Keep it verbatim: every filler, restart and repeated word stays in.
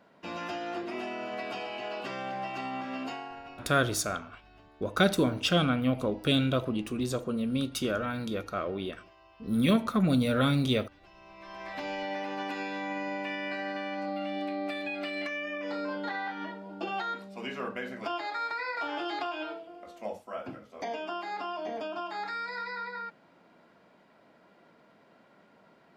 Hatari sana. Wakati wa mchana nyoka hupenda kujituliza kwenye miti ya rangi ya kahawia. Nyoka mwenye rangi ya So these are basically that's twelve fret and stuff.